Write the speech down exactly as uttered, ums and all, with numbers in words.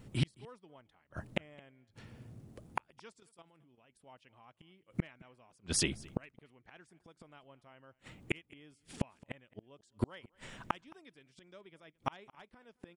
he scores the one-timer. And just as someone who likes watching hockey, man, that was awesome to see, right? Because when Patterson clicks on that one-timer, it is fun, and it looks great. I do think it's interesting, though, because I, I, I kind of think